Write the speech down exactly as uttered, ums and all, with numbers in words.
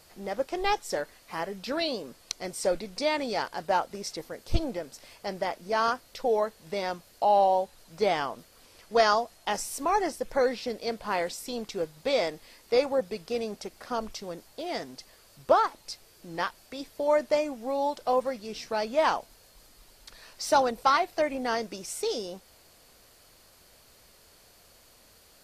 Nebuchadnezzar had a dream, and so did Daniel, about these different kingdoms, and that Yah tore them all down. Well, as smart as the Persian Empire seemed to have been, they were beginning to come to an end, but not before they ruled over Yisrael. So in five thirty-nine B C,